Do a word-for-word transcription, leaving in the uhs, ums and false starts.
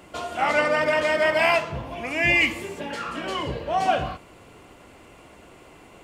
Out, out, out, out, out, out, out. Release. Two, one.